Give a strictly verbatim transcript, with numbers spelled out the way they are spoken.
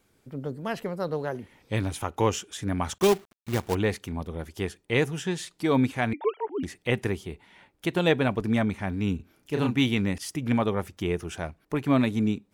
τον δοκιμάσει και μετά το βγάλει. Ένας φακός σινεμασκόπ για πολλές κινηματογραφικές αίθουσες και ο μηχανικός έτρεχε και τον έπαιρνε από τη μια μηχανή και, και τον πήγαινε στην κινηματογραφική αίθουσα προκειμένου να γίνει